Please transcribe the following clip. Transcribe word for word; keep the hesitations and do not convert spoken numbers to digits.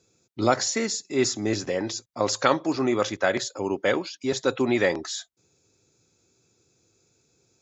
L'accés és més dens als campus universitaris europeus i estatunidencs.